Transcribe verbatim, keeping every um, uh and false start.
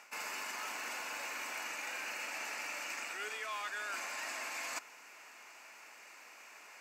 Through the auger.